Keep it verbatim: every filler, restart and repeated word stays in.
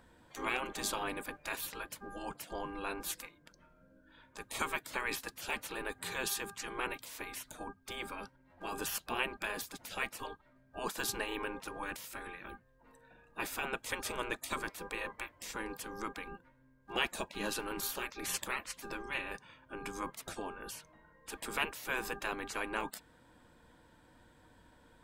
Ground design of a desolate, war-torn landscape. The cover carries the title in a cursive Germanic face called Diva, while the spine bears the title, author's name and the word folio. I found the printing on the cover to be a bit prone to rubbing. My copy has an unsightly scratch to the rear and rubbed corners. To prevent further damage, I now